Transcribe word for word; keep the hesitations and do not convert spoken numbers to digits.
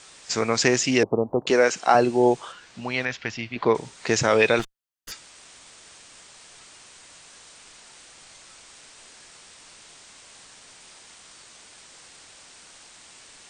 Eso no sé si de pronto quieras algo muy en específico que saber al...